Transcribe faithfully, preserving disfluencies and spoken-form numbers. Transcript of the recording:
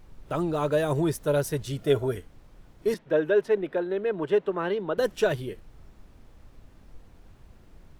तंग आ गया हूँ इस तरह से जीते हुए। इस दलदल से निकलने में मुझे तुम्हारी मदद चाहिए।